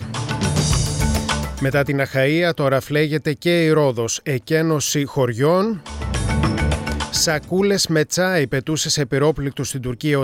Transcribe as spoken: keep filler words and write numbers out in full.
Μετά την Αχαΐα τώρα φλέγεται και η Ρόδος. Εκένωση χωριών. Σακούλες με τσάι πετούσε σε πυρόπληκτους στην Τουρκία